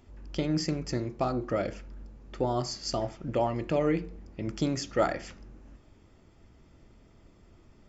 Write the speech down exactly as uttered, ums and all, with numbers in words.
Kensington Park Drive, Tuas South Dormitory and King's Drive